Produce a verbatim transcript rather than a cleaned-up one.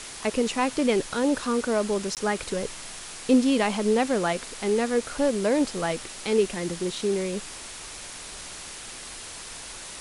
I contracted an unconquerable dislike to it. Indeed, I had never liked, and never could learn to like, any kind of machinery.